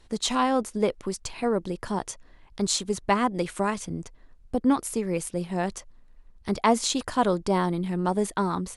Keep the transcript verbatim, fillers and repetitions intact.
The child's lip was terribly cut, and she was badly frightened, but not seriously hurt. And as she cuddled down in her mother's arms,